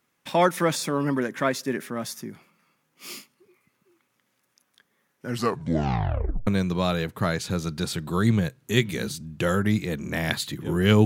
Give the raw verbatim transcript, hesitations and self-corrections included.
hard for us to remember that Christ did it for us too. There's a one in the body of Christ has a disagreement. It gets dirty and nasty yep. real